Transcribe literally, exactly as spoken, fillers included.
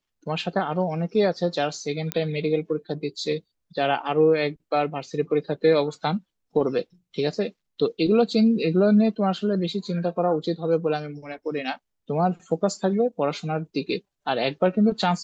তোমার সাথে আরো অনেকেই আছে যারা সেকেন্ড টাইম মেডিকেল পরীক্ষা দিচ্ছে, যারা আরো একবার ভার্সিটি পরীক্ষাতে অবস্থান করবে। ঠিক আছে, তো এগুলো চিন- এগুলো নিয়ে তোমার আসলে বেশি চিন্তা করা উচিত হবে বলে আমি মনে করি না। তোমার ফোকাস থাকবে পড়াশোনার দিকে। আর একবার কিন্তু চান্স